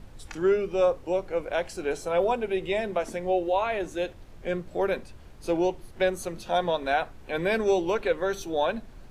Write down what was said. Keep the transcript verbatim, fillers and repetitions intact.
through the book of Exodus. And I wanted to begin by saying, well, why is it important? So we'll spend some time on that. And then we'll look at verse one.